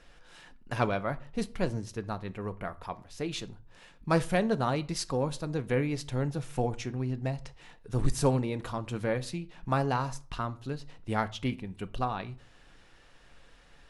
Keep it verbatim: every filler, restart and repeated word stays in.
However, his presence did not interrupt our conversation. My friend and I discoursed on the various turns of fortune we had met, though it's only in controversy, my last pamphlet, the Archdeacon's Reply,